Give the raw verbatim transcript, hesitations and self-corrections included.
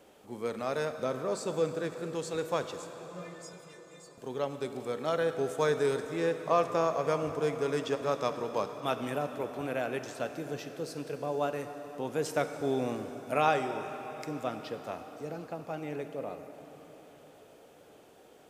Guvernarea, dar vreau să vă întreb când o să le faceți. Programul de guvernare, o foaie de hârtie, alta aveam un proiect de lege gata aprobat. Am admirat propunerea legislativă și toți se întrebau oare povestea cu raiul când va înceta. Era în campanie electorală.